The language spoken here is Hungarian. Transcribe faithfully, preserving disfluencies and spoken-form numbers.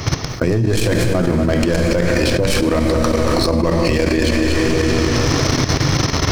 A jegyesek nagyon megjeltek és besúrantak az ablakmélyedésbe.